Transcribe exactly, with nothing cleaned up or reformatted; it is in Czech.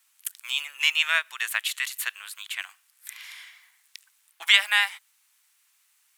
Ninive bude za čtyřicet dnů zničeno. Uběhne